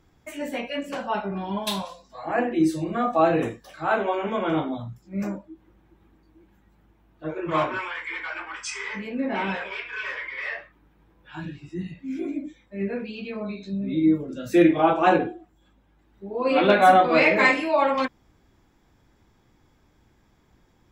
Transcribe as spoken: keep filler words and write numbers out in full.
சில செகண்ட்ஸ்ல பார்க்கணும். பாருடி சொன்னா பாரு. கார் வாங்கணுமா வேணாமா? டக்குன்னு பாரு. என்னடா யாரு இது? ஏதோ வீடியோ ஓடிட்டு இருந்து. வீடியோ ஓடுதா? சரி பா பாரு. ஓ நல்ல காரா பாரு. கை ஓட